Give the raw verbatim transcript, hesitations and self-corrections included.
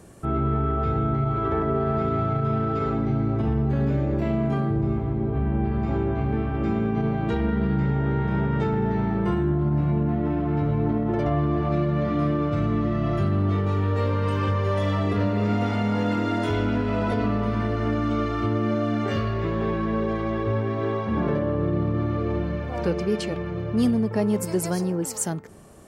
В тот вечер Нина наконец дозвонилась в Санкт-Петербург.